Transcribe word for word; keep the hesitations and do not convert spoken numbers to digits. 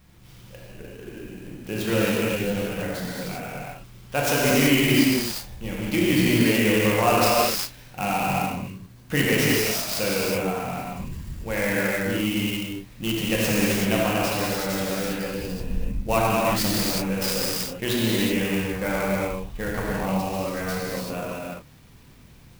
There's really, really no comparison for that. That said, we do use, you know, we do use Veeam Radio for a lot of um, pretty basic stuff. So um, where we need to get somebody to up on us and walking through something like this. Like, here's a new video, go. Here are a couple of models all around.